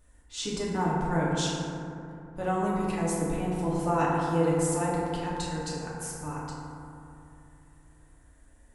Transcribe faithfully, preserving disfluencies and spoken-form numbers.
She did not approach, but only because the painful thought he had excited kept her to that spot.